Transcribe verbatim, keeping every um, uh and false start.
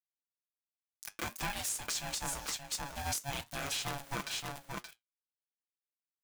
The thirty-six years old, made no show wood, show wood.